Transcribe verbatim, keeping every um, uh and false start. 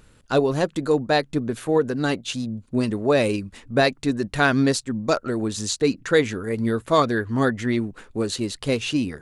I will have to go back to before the night she went away, back to the time Mister Butler was the state treasurer and your father, Marjorie, was his cashier.